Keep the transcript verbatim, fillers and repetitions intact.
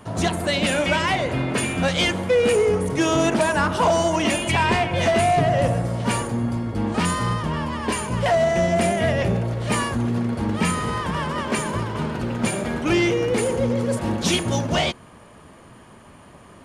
Just ain't right. It feels good when I hold you tight. Yeah. Yeah. Please keep away.